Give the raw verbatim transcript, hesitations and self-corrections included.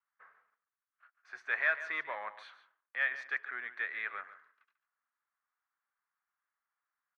Es ist der Herr Zebaoth, er ist der König der Ehre.